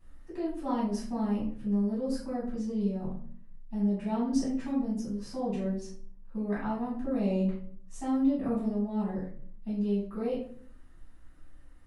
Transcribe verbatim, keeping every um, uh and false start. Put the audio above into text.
The good flag was flying from the little square Presidio, and the drums and trumpets of the soldiers, who were out on parade, sounded over the water, and gave great